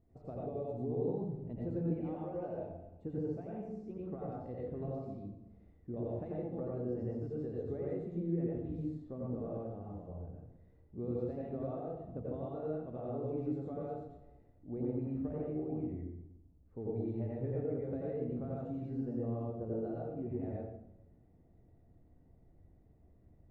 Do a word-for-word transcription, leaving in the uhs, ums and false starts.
by God's will, and Timothy our brother, to the saints in Christ at Colossae, who are faithful brothers and sisters, grace to you and peace from God our Father. We will thank God, the Father of our Lord Jesus Christ, when we pray for you. For we have heard of your faith in Christ Jesus and of the love you have